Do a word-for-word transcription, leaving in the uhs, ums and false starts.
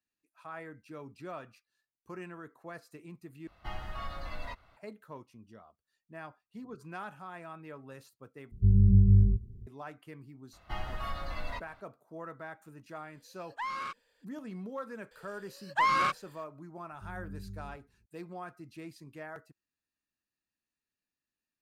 hired Joe Judge, put in a request to interview head coaching job. Now, he was not high on their list, but they like him. He was backup quarterback for the Giants. So really more than a courtesy, but less of a, we want to hire this guy. They wanted Jason Garrett to